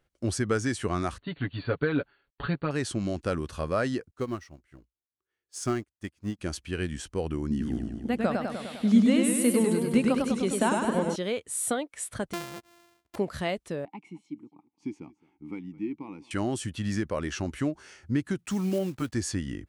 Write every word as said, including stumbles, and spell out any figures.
On s'est basé sur un article qui s'appelle « Préparer son mental au travail comme un champion ». Cinq techniques inspirées du sport de haut niveau. D'accord. L'idée, c'est donc de décortiquer ça pour en tirer cinq stratégies concrètes, euh, accessibles. C'est ça. Validées par la science, utilisées par les champions, mais que tout le monde peut essayer.